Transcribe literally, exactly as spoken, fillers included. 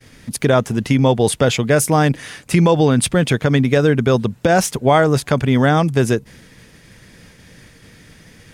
Let's get out to the T-Mobile special guest line. T-Mobile and Sprint are coming together to build the best wireless company around. Visit